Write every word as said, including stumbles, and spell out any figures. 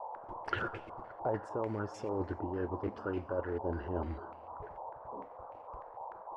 I'd sell my soul to be able to play better than him.